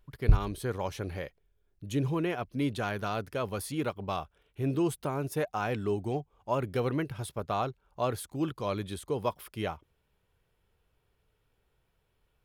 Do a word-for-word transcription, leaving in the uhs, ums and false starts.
کے نام سے روشن ہے، جنہوں نے اپنی جائیداد کا وسیع رقبہ ہندوستان سے آئے لوگوں اور گورنمنٹ ہسپتال اور اسکول کالجس کو وقف کیا۔